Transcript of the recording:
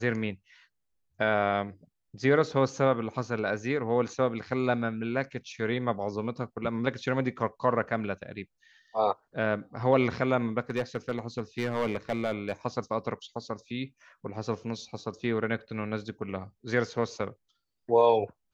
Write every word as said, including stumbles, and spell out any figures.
أزير مين؟ آه زيوروس هو السبب اللي حصل لأزير، وهو السبب اللي خلى مملكة شريمة بعظمتها كلها، مملكة شريمة دي قارة كاملة تقريبا، اه آه هو اللي خلى المملكة دي يحصل فيها اللي حصل فيها، هو اللي خلى اللي حصل في أتروكس حصل فيه، واللي حصل في نص حصل فيه، ورينكتون والناس دي كلها، زيوروس هو السبب. واو